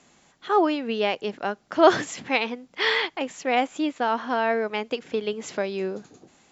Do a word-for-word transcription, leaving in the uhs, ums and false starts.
how would you react if a close friend express his or her romantic feelings for you